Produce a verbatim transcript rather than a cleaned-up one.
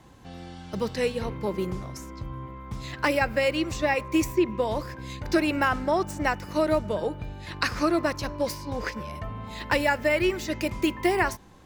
Lebo to je jeho povinnosť. A ja verím, že aj ty si Boh, ktorý má moc nad chorobou a choroba ťa poslúchne. A ja verím, že keď ty teraz